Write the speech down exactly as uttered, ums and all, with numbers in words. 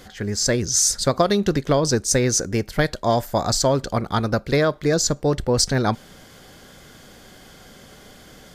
actually says. So according to the clause, it says the threat of uh, assault on another player, player support personnel